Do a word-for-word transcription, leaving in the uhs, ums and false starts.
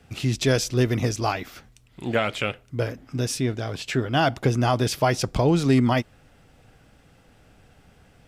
He's just living his life. Gotcha. But let's see if that was true or not, because now this fight supposedly might